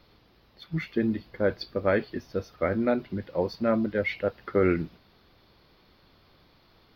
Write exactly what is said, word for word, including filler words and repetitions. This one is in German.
Zuständigkeitsbereich ist das Rheinland mit Ausnahme der Stadt Köln.